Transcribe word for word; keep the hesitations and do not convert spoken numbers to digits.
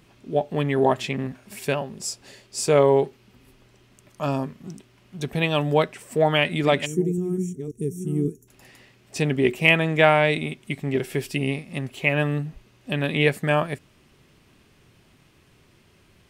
when you're watching films. So um, depending on what format you like shooting on, if you tend to be a Canon guy, you can get a fifty in Canon and an E F mount. If